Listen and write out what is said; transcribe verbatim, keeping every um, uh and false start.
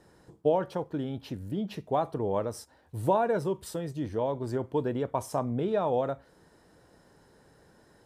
Suporte ao cliente vinte e quatro horas, várias opções de jogos e eu poderia passar meia hora